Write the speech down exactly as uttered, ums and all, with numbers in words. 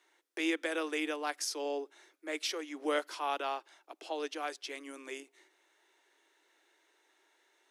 Be a better leader like Saul. Make sure you work harder. Apologize genuinely.